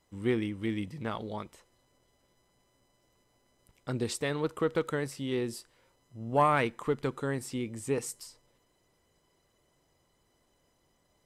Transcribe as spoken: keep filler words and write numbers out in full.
really, really do not want. Understand what cryptocurrency is, why cryptocurrency exists.